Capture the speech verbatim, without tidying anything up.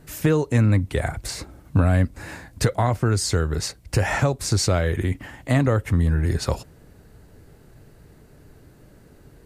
fill in the gaps, right? To offer a service, to help society and our community as a whole.